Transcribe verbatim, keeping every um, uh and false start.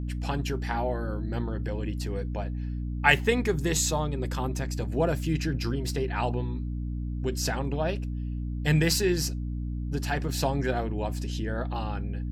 punch or power or memorability to it, but I think of this song in the context of what a future Dream State album would sound like, and this is the type of song that I would love to hear on